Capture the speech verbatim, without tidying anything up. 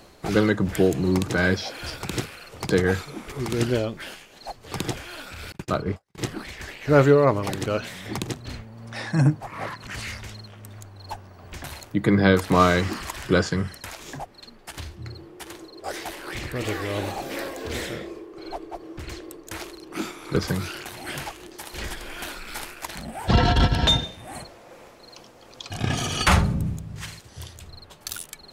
I'm gonna make a bolt move, dash. There. You go down. Slightly. Can I have your armor when you die? You can have my blessing. What have your armor? Blessing.